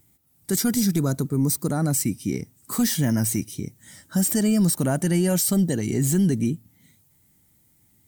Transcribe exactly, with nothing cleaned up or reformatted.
تو چھوٹی چھوٹی باتوں پہ مسکرانا سیکھیے، خوش رہنا سیکھیے، ہنستے رہیے، مسکراتے رہیے اور سنتے رہیے۔ زندگی